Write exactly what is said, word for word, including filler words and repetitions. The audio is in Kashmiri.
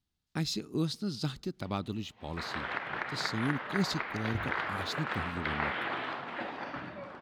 اسہ ٲس نہٕ زانٛہہ تہ تبادلٕچ پالیسی تہٕ سٲنۍ کٲنٛسہ کلرکن آسہِ نہٕ تۄہہ یہ ووٚنمت۔